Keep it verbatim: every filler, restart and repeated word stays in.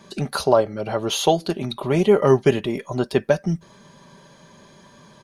in climate have resulted in greater aridity on the Tibetan Plateau.